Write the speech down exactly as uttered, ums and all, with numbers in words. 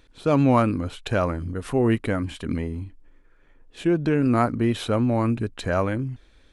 Someone must tell him before he comes to me. Should there not be someone to tell him?